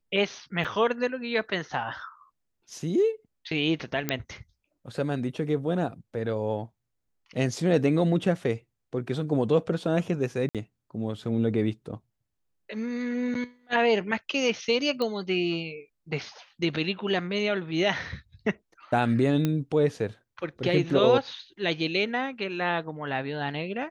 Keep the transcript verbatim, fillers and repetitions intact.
Es mejor de lo que yo pensaba. ¿Sí? Sí, totalmente. O sea, me han dicho que es buena, pero en sí no le tengo mucha fe, porque son como todos personajes de serie, como según lo que he visto. Mm, a ver, más que de serie, como de, de, de películas media olvidadas. También puede ser. Por Porque hay ejemplo, dos, la Yelena, que es la como la viuda negra,